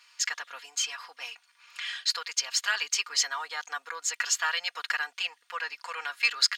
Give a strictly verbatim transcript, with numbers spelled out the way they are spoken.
Ската провинција Хубеј. Стотици австралици кои се наоѓаат на брод за крстарење под карантин поради коронавирус